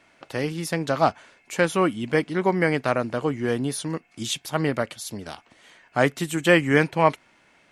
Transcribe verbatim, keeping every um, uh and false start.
대희생자가 최소 이백칠 명에 달한다고 유엔이 이십삼 일 밝혔습니다. 아이티 주재 유엔 통합